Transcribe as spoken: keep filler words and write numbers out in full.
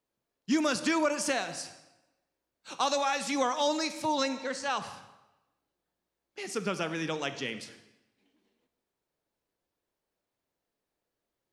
You must do what it says. Otherwise, you are only fooling yourself. Man, sometimes I really don't like James.